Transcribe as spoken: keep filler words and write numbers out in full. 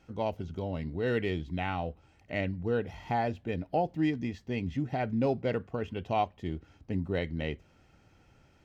golf is going, where it is now, and where it has been, all three of these things, you have no better person to talk to than Greg Nath.